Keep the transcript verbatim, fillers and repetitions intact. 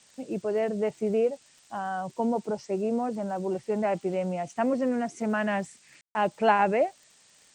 y poder decidir uh, cómo proseguimos en la evolución de la epidemia. Estamos en unas semanas uh, clave